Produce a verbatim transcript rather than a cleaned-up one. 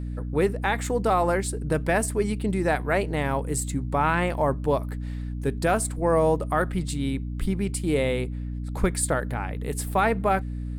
With actual dollars, the best way you can do that right now is to buy our book, The Dust World R P G P B T A Quick Start Guide. It's five bucks.